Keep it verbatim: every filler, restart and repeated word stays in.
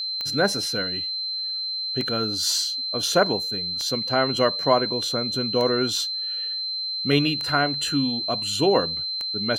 is necessary because of several things. Sometimes our prodigal sons and daughters may need time to absorb the message